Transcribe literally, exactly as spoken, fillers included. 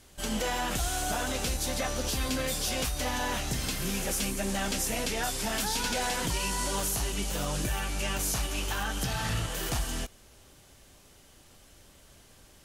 밤의 끝에 자꾸 춤을 추다 네가 생각나면 새벽 한 시야 네 모습이 떠올라 가슴이 아파